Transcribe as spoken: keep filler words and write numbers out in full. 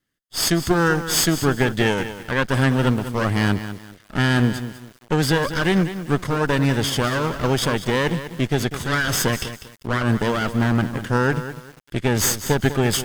Super, super good dude. I got to hang with him beforehand. And it was a, I didn't record any of the show. I wish I did, because a classic Why Didn't They Laugh moment occurred. Because typically it's